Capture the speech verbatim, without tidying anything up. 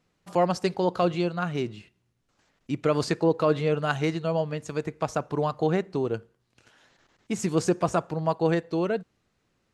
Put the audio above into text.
forma você tem que colocar o dinheiro na rede. E para você colocar o dinheiro na rede, normalmente você vai ter que passar por uma corretora. E se você passar por uma corretora,